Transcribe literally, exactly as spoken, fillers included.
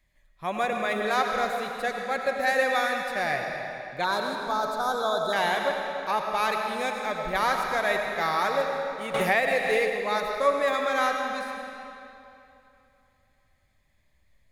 हमर महिला प्रशिक्षक बड्ड धैर्यवान छथि। गाड़ी पाछा लऽ जायब आ पार्किंगक अभ्यास करैत काल ई धैर्य देख वास्तवमे हमर आत्मविश्वास